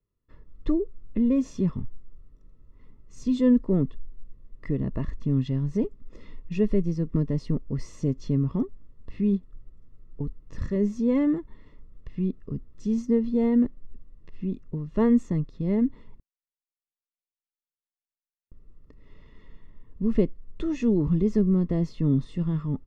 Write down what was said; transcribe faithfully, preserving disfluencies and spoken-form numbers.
tous les Irans. Si je ne compte que la partie en Jersey, je fais des augmentations au septième rang, puis au treizième, puis au dix-neuvième, puis au vingt-cinquième. Vous faites toujours les augmentations sur un rang